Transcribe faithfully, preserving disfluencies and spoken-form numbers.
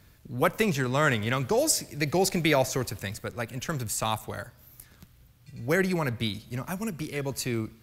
what things you're learning. You know, goals, the goals can be all sorts of things, but like in terms of software, where do you want to be? You know, I want to be able to